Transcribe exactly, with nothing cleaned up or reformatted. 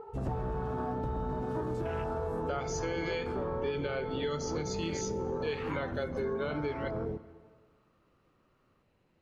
La sede de la Diócesis es la Catedral de Nuestra